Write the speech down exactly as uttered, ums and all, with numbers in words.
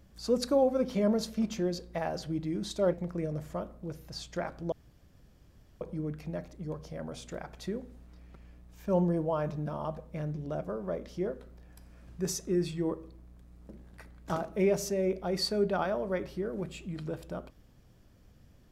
So let's go over the camera's features as we do, starting technically on the front with the strap lock, what you would connect your camera strap to. Film rewind knob and lever right here. This is your uh, A S A I S O dial right here, which you lift up.